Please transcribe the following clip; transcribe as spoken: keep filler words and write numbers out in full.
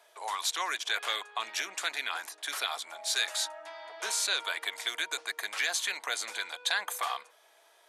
Oil Storage Depot on June twenty-ninth, two thousand six. This survey concluded that the congestion present in the tank farm